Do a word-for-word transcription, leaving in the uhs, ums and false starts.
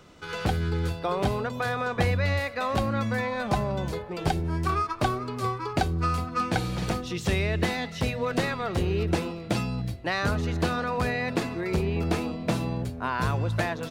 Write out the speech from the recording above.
Gonna find my baby, gonna bring her home with me. She said that she would never leave me. Now she's gone away to grieve me. I was fast